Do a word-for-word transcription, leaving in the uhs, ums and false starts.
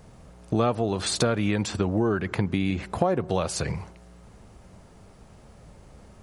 level of study into the Word, it can be quite a blessing.